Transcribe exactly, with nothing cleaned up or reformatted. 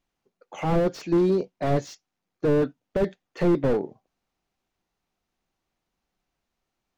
quietly at the big table.